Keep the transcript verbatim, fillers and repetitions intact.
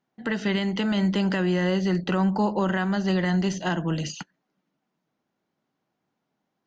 Preferentemente en cavidades del tronco o ramas de grandes árboles.